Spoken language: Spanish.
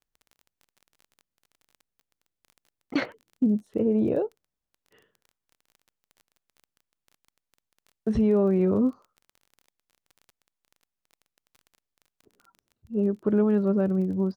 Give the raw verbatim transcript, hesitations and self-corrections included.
¿En serio? Sí, obvio. Eh, por lo menos vas a ver mis gustos.